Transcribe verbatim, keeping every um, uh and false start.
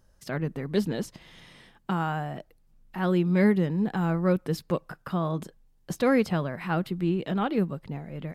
started their business, uh, Ali Murden uh, wrote this book called Storyteller, How to Be an Audiobook Narrator.